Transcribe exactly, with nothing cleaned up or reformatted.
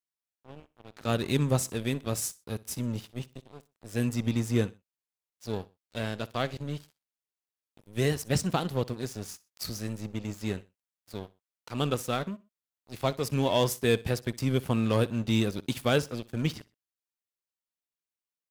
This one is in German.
oder gerade eben was erwähnt, was äh, ziemlich wichtig ist, sensibilisieren. So, äh, da frage ich mich, wes- wessen Verantwortung ist es, zu sensibilisieren? So, kann man das sagen? Ich frage das nur aus der Perspektive von Leuten, die, also ich weiß, also für mich